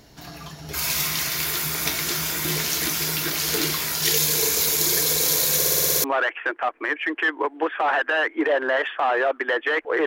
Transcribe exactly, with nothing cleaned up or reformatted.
Bunlar əksini tapmayıb. Çünki bu sahədə irəliləyiş sağlaya biləcək